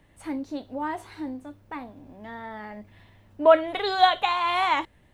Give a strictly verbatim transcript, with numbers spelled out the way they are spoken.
ฉันคิดว่าฉันจะแต่งงานบนเรือแก